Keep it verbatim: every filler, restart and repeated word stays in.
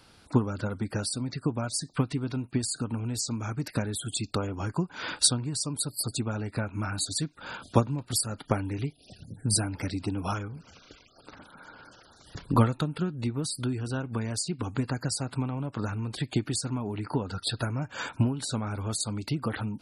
पूर्वाधार विकास समितिको वार्षिक प्रतिवेदन पेश गर्नुहुने सम्भावित कार्यसूची तय भएको संघीय संसद सचिवालयका महासचिव पद्म प्रसाद पाण्डेले जानकारी दिनुभयो। गणतन्त्र दिवस दुई हजार बयासी भव्यताका साथ मनाउन प्रधानमन्त्री केपी शर्मा ओलीको अध्यक्षतामा मूल समारोह समिति गठन